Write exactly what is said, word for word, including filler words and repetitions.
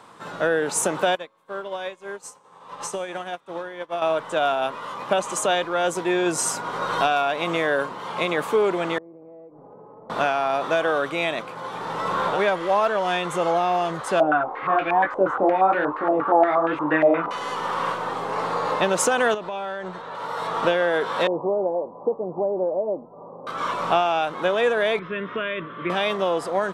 or synthetic fertilizers, so you don't have to worry about uh, pesticide residues uh, in your in your food when you're eating eggs uh, that are organic. We have water lines that allow them to have access to water twenty-four hours a day. In the center of the barn, there is where the chickens lay their eggs. Uh, they lay their eggs inside behind those orange